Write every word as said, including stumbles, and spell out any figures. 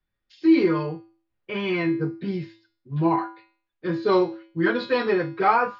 seal and the beast's mark. And so we understand that if God